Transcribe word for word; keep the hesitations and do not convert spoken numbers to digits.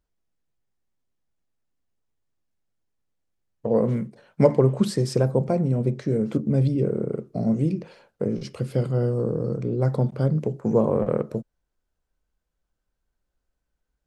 Alors, euh, moi, pour le coup, c'est c'est la campagne. Ayant vécu euh, toute ma vie euh, en ville, euh, je préfère euh, la campagne pour pouvoir, euh, pour